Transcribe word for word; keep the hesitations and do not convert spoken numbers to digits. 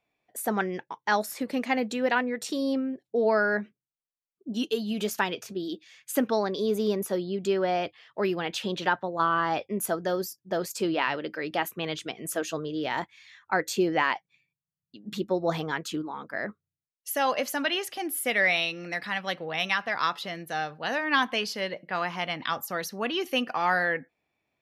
someone else who can kind of do it on your team, or you you just find it to be simple and easy, and so you do it, or you want to change it up a lot. And so those those two, yeah, I would agree. Guest management and social media are two that people will hang on to longer. So if somebody is considering, they're kind of like weighing out their options of whether or not they should go ahead and outsource, what do you think are